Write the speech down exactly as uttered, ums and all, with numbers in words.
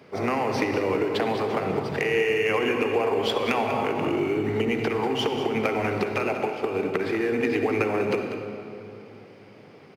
No, sí, lo, lo echamos a Franco. Eh, hoy le tocó a Russo. No, el ministro Russo cuenta con el total apoyo del presidente y si cuenta con el total